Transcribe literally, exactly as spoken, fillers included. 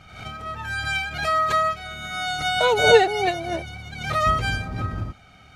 Affet beni.